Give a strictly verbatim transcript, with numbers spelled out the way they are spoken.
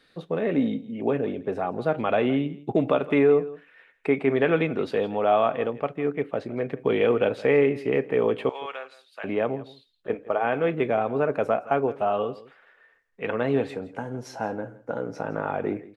por él y, y bueno, y empezábamos a armar ahí un partido que, que mira lo lindo, se demoraba, era un partido que fácilmente podía durar seis, siete, ocho horas, salíamos temprano y llegábamos a la casa agotados. Era una diversión tan sana, tan sana, Ari.